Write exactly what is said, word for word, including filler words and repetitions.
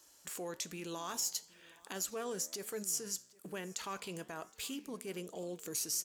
for to be lost, as well as differences when talking about people getting old versus